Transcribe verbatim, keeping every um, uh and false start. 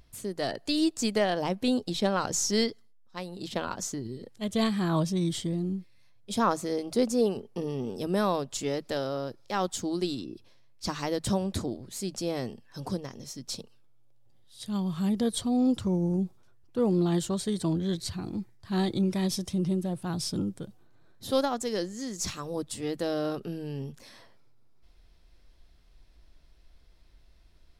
是的，第一集的来宾宜萱老师，欢迎宜萱老师。大家好，我是宜萱。宜萱老师，你最近嗯有没有觉得要处理小孩的冲突是一件很困难的事情？小孩的冲突对我们来说是一种日常，它应该是天天在发生的。说到这个日常，我觉得嗯